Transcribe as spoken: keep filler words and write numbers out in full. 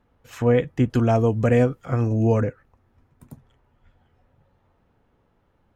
fue titulado Bread and Water.